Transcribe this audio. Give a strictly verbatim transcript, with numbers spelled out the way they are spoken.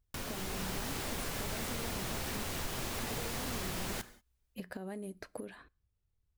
ekaba netukura.